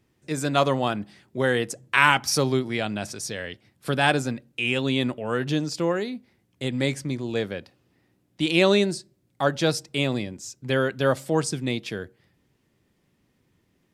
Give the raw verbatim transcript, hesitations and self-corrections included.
is another one where it's absolutely unnecessary. For that as an alien origin story, it makes me livid. The aliens are just aliens. They're they're a force of nature.